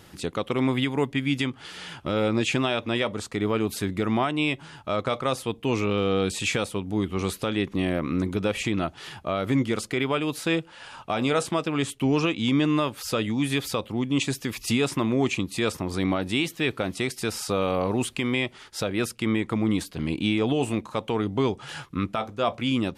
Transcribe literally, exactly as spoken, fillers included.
которые мы в Европе видим, начиная от ноябрьской революции в Германии, как раз вот тоже сейчас вот будет уже столетняя годовщина венгерской революции, они рассматривались тоже именно в союзе, в сотрудничестве, в тесном, очень тесном взаимодействии в контексте с русскими советскими коммунистами. И лозунг, который был тогда принят